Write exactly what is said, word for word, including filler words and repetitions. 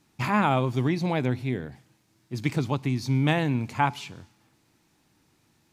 have, the reason why they're here is because what these men capture